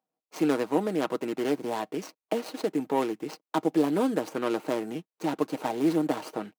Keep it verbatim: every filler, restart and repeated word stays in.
Συνοδευόμενη από την υπηρέτριά της, έσωσε την πόλη της, αποπλανώντας τον Ολοφέρνη και αποκεφαλίζοντάς τον.